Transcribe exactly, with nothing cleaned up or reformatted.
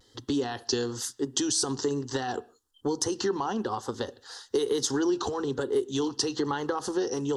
be active, do something that will take your mind off of it. it it's really corny, but it, you'll take your mind off of it and you'll